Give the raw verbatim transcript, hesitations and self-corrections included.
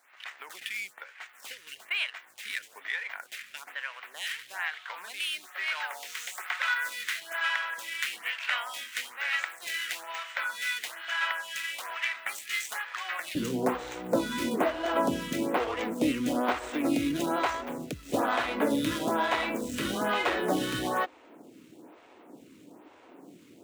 Logotyper. Solfilm. Helpoleringar. Banderoller. Välkommen in till oss. Och din firma synas.